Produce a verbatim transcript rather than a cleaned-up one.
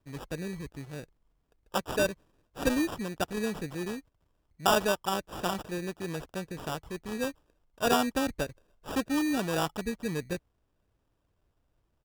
مشتمل ہوتی ہے۔ اکثر سلیس منتقلوں سے جڑی، بعض اوقات سانس لینے کی مشقوں کے ساتھ ہوتی ہے اور عام طور پر سکون یا مراقبے کی مدت